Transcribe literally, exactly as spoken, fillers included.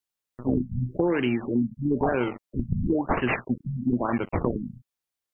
authorities in the way to force this on the train.